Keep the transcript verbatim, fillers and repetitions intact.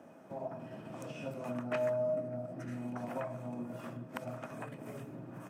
أشهد أن لا إله إلا الله وحده لا شريك له